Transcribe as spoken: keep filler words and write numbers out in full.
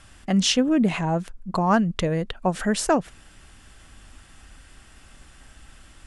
and she would have gone to it of herself.